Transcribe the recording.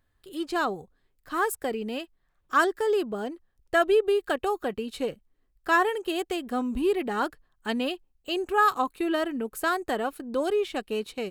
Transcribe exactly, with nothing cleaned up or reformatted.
ઇજાઓ, ખાસ કરીને આલ્કલી બર્ન, તબીબી કટોકટી છે કારણ કે તે ગંભીર ડાઘ અને ઇન્ટ્રાઓક્યુલર નુકસાન તરફ દોરી શકે છે.